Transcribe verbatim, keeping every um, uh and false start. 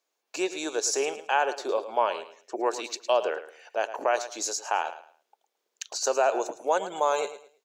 give you the same attitude of mind towards each other that Christ Jesus had, so that with one mind